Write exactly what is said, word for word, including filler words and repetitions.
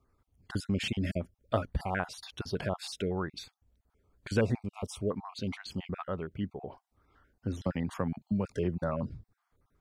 Does the machine have a past? Does it have stories? Because I think that's what most interests me about other people, is learning from what they've known.